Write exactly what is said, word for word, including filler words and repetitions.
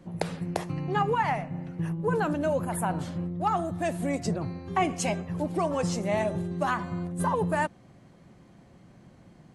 Na where? When I'm no Kasana. Why will pay free to them? And check who promotion eh? Ba. So